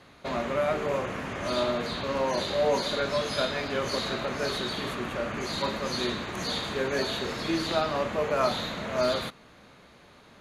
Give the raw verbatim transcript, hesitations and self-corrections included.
Drago, do ovog trenutka negdje oko četrdeset tisuća tih potvrdi je već izdano, od toga